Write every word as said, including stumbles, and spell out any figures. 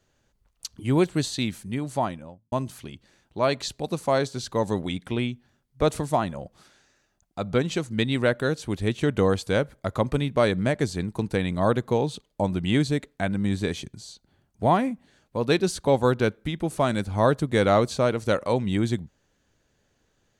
You would receive new vinyl monthly, like Spotify's Discover Weekly, but for vinyl. A bunch of mini records would hit your doorstep, accompanied by a magazine containing articles on the music and the musicians. Why? Well, they discovered that people find it hard to get outside of their own music.